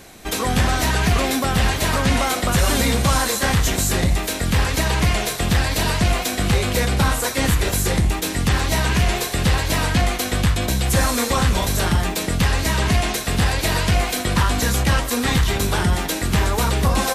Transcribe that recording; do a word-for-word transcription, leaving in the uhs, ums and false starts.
Rumba, rumba, rumba pa' tell me what is that you say. ¿Y qué pasa que es que sé? Tell me one more time. I just got to make you mine.